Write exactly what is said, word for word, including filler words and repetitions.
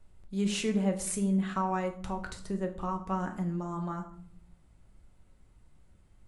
You should have seen how I talked to the papa and mama.